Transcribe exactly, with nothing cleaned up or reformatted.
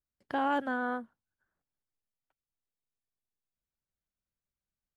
까나.